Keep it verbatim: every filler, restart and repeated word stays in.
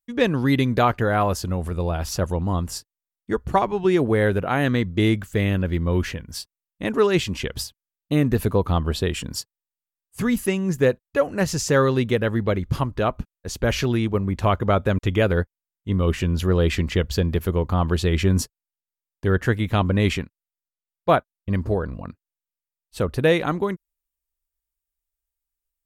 you've been reading Doctor Allison over the last several months, you're probably aware that I am a big fan of emotions, and relationships, and difficult conversations. Three things that don't necessarily get everybody pumped up, especially when we talk about them together: emotions, relationships, and difficult conversations. They're a tricky combination, but an important one. So today I'm going